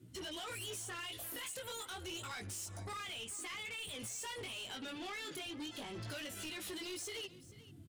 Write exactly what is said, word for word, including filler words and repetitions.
to the Lower East Side Festival of the Arts, Friday, Saturday, and Sunday of Memorial Day weekend. Go to theater for the new city